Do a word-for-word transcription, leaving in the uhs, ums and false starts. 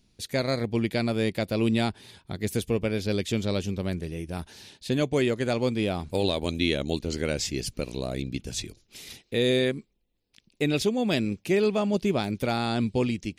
Esquerra Republicana de Catalunya a aquestes properes eleccions a l'Ajuntament de Lleida. Senyor Pueyo, què tal? Bon dia. Hola, bon dia. Moltes gràcies per la invitació. Eh, en el seu moment, què el va motivar a entrar en política?